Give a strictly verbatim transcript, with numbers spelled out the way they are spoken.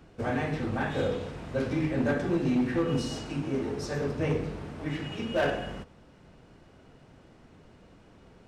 Financial matter, that we, and that too in the insurance set of things, we should keep that